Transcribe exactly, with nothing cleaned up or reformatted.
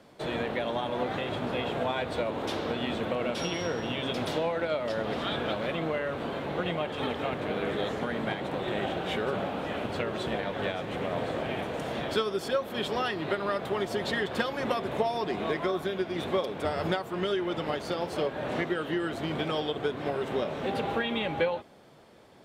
So they've got a lot of locations nationwide, so they'll use their boat up here, or use it in Florida, or you know, anywhere pretty much in the country. There's a MarineMax location. Sure. And servicing and help you out as well. So the Sailfish line, you've been around twenty-six years. Tell me about the quality that goes into these boats. I'm not familiar with them myself, so maybe our viewers need to know a little bit more as well. It's a premium built